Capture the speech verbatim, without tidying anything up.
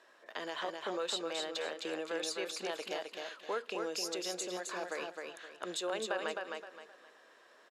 and a health promotion manager at the University of Connecticut, working with students in recovery. I'm joined by my